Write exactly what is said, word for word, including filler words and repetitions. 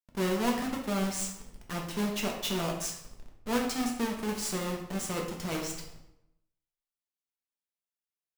Pour one cup of rice, add three chopped shallots, one teaspoonful of salt and salt to taste.